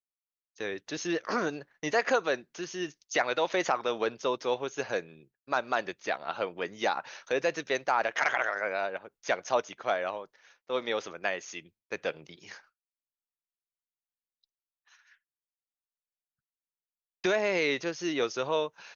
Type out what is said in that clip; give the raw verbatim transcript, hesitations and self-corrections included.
对，就是你在课本就是讲的都非常的文绉绉，或是很慢慢的讲啊，很文雅。可是在这边大家咔啦咔啦咔啦咔啦，然后讲超级快，然后都会没有什么耐心在等你。对，就是有时候